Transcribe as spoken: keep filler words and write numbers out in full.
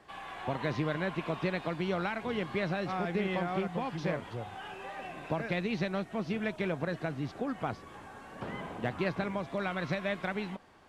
Porque Cibernético tiene colmillo largo y empieza a discutir Ay, mira, con Kickboxer. Porque dice, no es posible que le ofrezcas disculpas. Y aquí está el Mosco, la Merced entra mismo.